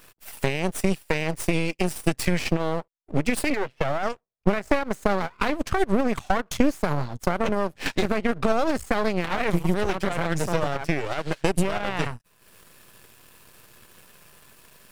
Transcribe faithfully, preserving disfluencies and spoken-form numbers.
fancy, fancy, institutional. Would you say you're a sellout? When I say I'm a sellout, I've tried really hard to sell out. So I don't know if, if like your goal is selling out. I've really tried hard to sell out too. I've, it's yeah.